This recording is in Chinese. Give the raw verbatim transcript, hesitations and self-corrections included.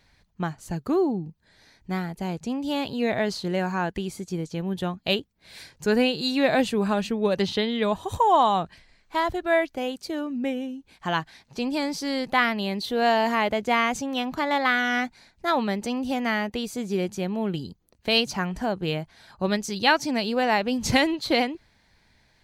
马萨古。那在今天一月二十六号第四集的节目中，诶，昨天一月二十五号是我的生日哦，吼吼 Happy birthday to me。 好啦，今天是大年初二，嗨，大家新年快乐啦。那我们今天呢、啊、第四集的节目里非常特别，我们只邀请了一位来宾成全。